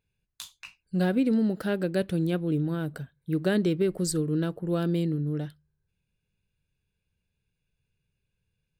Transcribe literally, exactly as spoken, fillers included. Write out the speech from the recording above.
nga abiri mu mukaaga gatonnya buli mwaka Uganda eba ekuza olunaku lw'ameenunula.